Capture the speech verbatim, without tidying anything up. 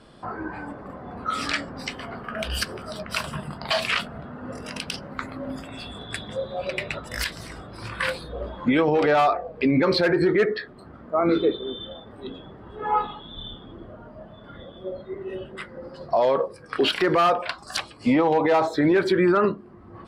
ये हो गया इनकम सर्टिफिकेट। और उसके बाद ये हो गया सीनियर सिटीजन।